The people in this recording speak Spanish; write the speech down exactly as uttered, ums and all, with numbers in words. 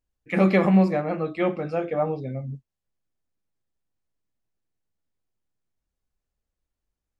Creo que vamos ganando, quiero pensar que vamos ganando.